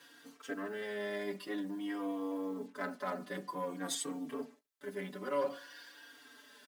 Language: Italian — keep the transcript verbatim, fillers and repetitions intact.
cioè non è che è il mio cantante ecco in assoluto preferito, però